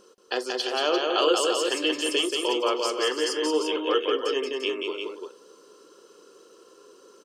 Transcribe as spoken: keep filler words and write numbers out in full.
As a child, Ellis attended Saint Olave's Grammar School in Orpington, England.